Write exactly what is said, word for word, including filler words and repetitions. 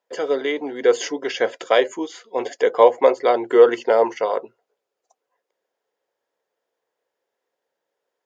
Weitere Läden wie das Schuhgeschäft Dreifuß und der Kaufmannsladen Görlich nahmen Schaden.